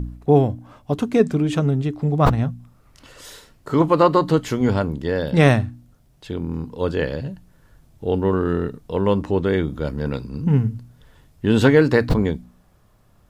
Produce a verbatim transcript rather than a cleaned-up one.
어떻게 들으셨는지 궁금하네요. 그것보다도 더 중요한 게 예. 지금 어제 오늘 언론 보도에 의하면은 음. 윤석열 대통령